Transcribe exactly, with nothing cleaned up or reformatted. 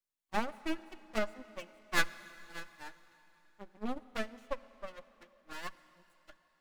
All sorts of pleasant things happened in our house, and the new friendship flowed with laughs and smiles.